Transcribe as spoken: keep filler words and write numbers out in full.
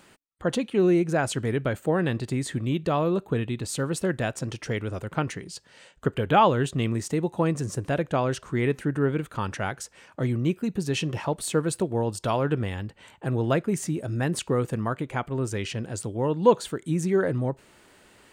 particularly exacerbated by foreign entities who need dollar liquidity to service their debts and to trade with other countries. Crypto dollars, namely stablecoins and synthetic dollars created through derivative contracts, are uniquely positioned to help service the world's dollar demand and will likely see immense growth in market capitalization as the world looks for easier and more